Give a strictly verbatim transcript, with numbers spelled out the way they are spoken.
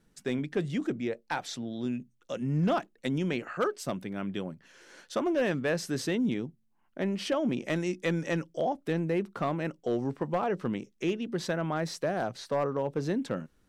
thing because you could be an absolute a nut and you may hurt something I'm doing. So I'm going to invest this in you and show me. And, and, and often they've come and over-provided for me. eighty percent of my staff started off as interns.